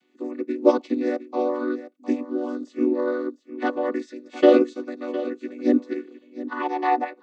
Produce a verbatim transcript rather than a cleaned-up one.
going to be watching it are the ones who are have already seen the show, so they know what they're getting into. I don't know.